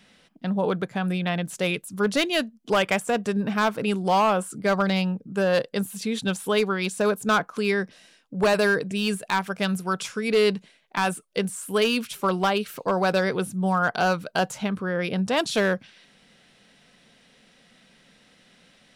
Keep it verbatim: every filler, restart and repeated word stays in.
in what would become the United States. Virginia, like I said, didn't have any laws governing the institution of slavery, so it's not clear whether these Africans were treated as enslaved for life or whether it was more of a temporary indenture.